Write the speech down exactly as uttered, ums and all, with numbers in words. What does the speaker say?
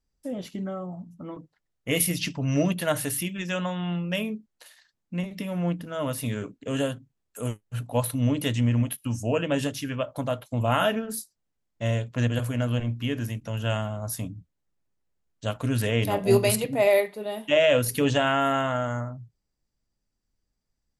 Eu acho que não, eu não. Esses, tipo, muito inacessíveis, eu não nem, nem tenho muito, não. Assim, eu, eu já eu gosto muito e admiro muito do vôlei, mas já tive va- contato com vários. É, por exemplo, eu já fui nas Olimpíadas, então já, assim, já cruzei. Já Não, viu bem os de que, perto, né? é, os que eu já